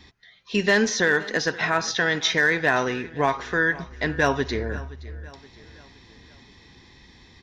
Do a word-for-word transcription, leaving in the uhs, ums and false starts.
He then served as a pastor in Cherry Valley, Rockford, and Belvedere.